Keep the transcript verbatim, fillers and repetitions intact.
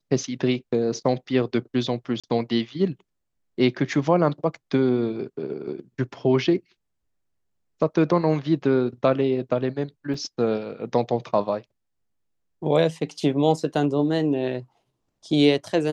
stress hydrique euh, s'empire de plus en plus dans des villes et que tu vois l'impact de, euh, du projet, ça te donne envie de, d'aller, d'aller même plus euh, dans ton travail. Oui, effectivement, c'est un domaine euh, qui est très